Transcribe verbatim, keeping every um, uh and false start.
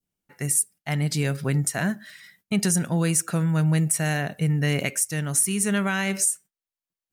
this energy of winter. It doesn't always come when winter in the external season arrives.